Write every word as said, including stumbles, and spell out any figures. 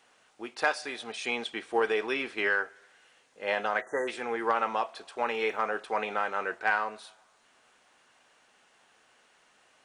We test these machines before they leave here, and on occasion we run them up to twenty-eight hundred, twenty-nine hundred pounds.